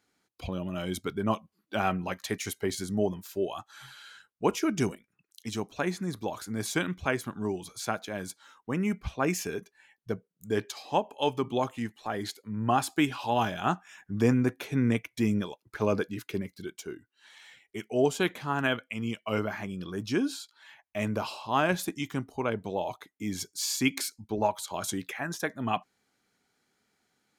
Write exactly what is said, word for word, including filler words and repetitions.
polyominoes, but they're not um, like Tetris pieces, more than four. What you're doing is you're placing these blocks, and there's certain placement rules, such as when you place it, the, the top of the block you've placed must be higher than the connecting pillar that you've connected it to. It also can't have any overhanging ledges, and the highest that you can put a block is six blocks high. So you can stack them up.